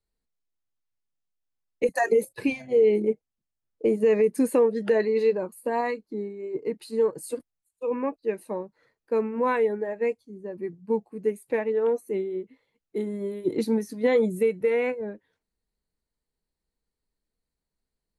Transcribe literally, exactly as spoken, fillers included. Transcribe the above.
état d'esprit et et ils avaient tous envie d'alléger leur sac et et puis en sur sûrement que enfin, comme moi, il y en avait qui avaient beaucoup d'expérience et et et je me souviens, ils aidaient, heu